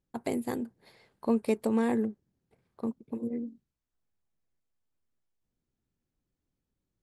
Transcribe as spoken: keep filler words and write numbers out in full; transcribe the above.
Está pensando con qué tomarlo, con qué comerlo.